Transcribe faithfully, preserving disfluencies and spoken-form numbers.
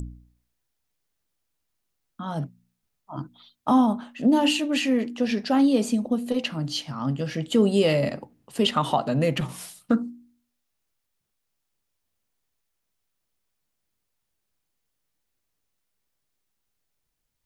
啊，啊，哦，那是不是就是专业性会非常强，就是就业非常好的那种？